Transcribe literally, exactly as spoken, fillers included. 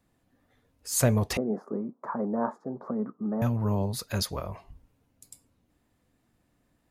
Simultaneously, Kynaston played male roles as well.